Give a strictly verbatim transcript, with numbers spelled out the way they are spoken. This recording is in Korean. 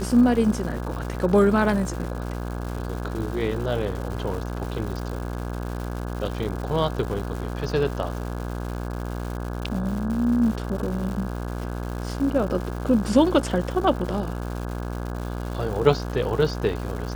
무슨 말인지는 알 것 같아. 그러니까 뭘 말하는지는 알 것 같아. 그래서 그게 옛날에 엄청 어렸을 때 버킷리스트였는데 나중에 코로나 때 보니까 그게 폐쇄됐다 하더라고요. 음, 저런 신기하다. 그 무서운 거 잘 타나 보다. 아니 어렸을 때 어렸을 때 얘기 어렸을